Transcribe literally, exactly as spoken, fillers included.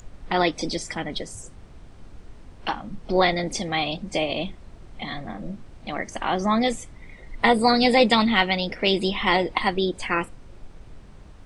I like to just kind of just um, blend into my day, and um, it works out. As long as, as long as I don't have any crazy he- heavy tasks